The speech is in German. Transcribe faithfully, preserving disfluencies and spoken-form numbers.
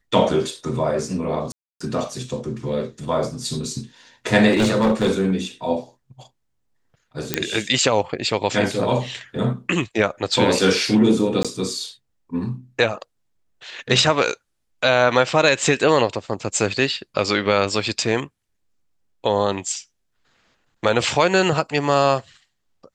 doppelt beweisen oder haben gedacht, sich doppelt beweisen zu müssen. Kenne ich aber persönlich auch noch. Also ich, ich auch, ich auch auf jeden Fall. Auch? Ja? Ja, natürlich. Aus der Schule so, dass das... Hm? Ja, ich habe, äh, mein Vater erzählt immer noch davon tatsächlich, also über solche Themen. Und meine Freundin hat mir mal